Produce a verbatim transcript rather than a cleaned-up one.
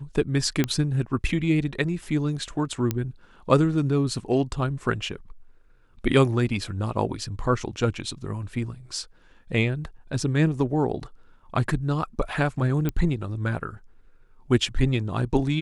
that Miss Gibson had repudiated any feelings towards Reuben other than those of old-time friendship. But young ladies are not always impartial judges of their own feelings, and, as a man of the world, I could not but have my own opinion on the matter, which opinion I believe